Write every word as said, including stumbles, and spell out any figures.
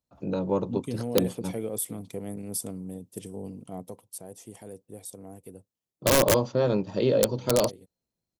ده برضه ممكن هو بتختلف ياخد يعني. حاجة أصلا كمان مثلا من التليفون، أعتقد ساعات في حالات بيحصل معاها كده. اه اه فعلا دي حقيقة، ياخد حاجة أصلا.